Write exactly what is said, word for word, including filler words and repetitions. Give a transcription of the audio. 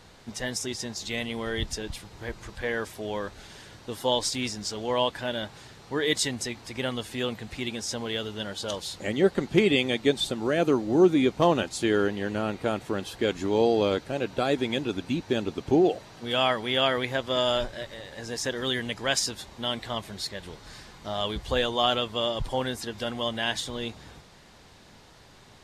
intensely since January to, to prepare for the fall season. So we're all kind of we're itching to, to get on the field and compete against somebody other than ourselves. And you're competing against some rather worthy opponents here in your non-conference schedule, uh, kind of diving into the deep end of the pool. We are. We are. We have, uh, as I said earlier, an aggressive non-conference schedule. Uh, we play a lot of uh, opponents that have done well nationally.